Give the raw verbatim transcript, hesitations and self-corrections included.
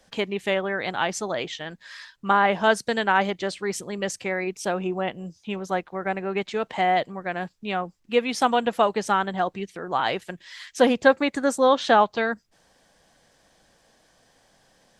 kidney failure in isolation. My husband and I had just recently miscarried, so he went and he was like, we're going to go get you a pet and we're going to, you know, give you someone to focus on and help you through life. And so he took me to this little shelter.